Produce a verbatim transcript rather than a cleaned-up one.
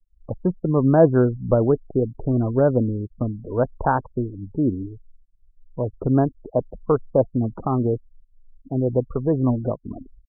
A system of measures by which to obtain a revenue from direct taxes and duties was commenced at the first session of Congress under the Provisional Government.